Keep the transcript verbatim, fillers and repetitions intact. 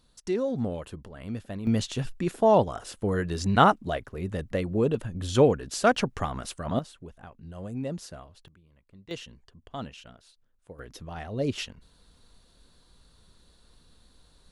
Still more to blame if any mischief befall us, for it is not likely that they would have extorted such a promise from us without knowing themselves to be in a condition to punish us for its violation.